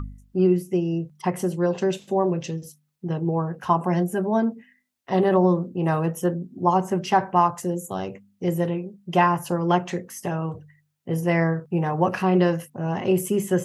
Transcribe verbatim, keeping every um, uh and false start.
use the Texas Realtors form, which is the more comprehensive one. And it'll, you know, it's a lots of check boxes like, is it a gas or electric stove? Is there, you know, what kind of uh, A C system